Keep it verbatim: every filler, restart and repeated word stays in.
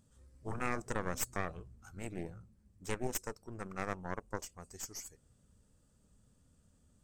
Una altra vestal, Emília, ja havia estat condemnada a mort pels mateixos fets.